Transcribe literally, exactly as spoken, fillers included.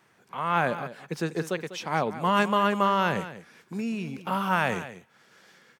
I, I it's, a, it's like a child. My, my, my. Me, I.